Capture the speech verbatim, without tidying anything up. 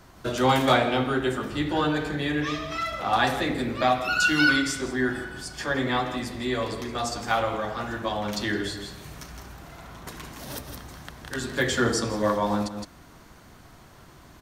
Joined by a number of different people in the community. Uh, I think in about the two weeks that we were churning out these meals, we must have had over one hundred volunteers. Here's a picture of some of our volunteers.